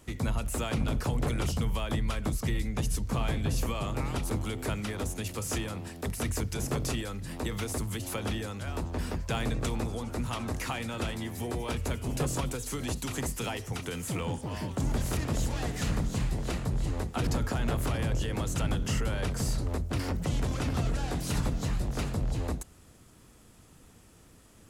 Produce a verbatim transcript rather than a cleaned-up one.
Gegner hat seinen Account gelöscht, nur weil ihm ein Du's gegen dich zu peinlich war. Zum Glück kann mir das nicht passieren, gibt's nichts zu diskutieren, hier wirst du Wicht verlieren. Deine dummen Runden haben keinerlei Niveau, Alter, guter Sound heißt für dich, du kriegst drei Punkte in Flow. Alter, keiner feiert jemals deine Tracks.